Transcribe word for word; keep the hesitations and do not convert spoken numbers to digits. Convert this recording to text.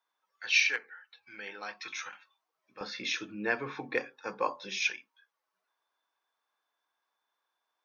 A shepherd may like to travel, but he should never forget about the sheep.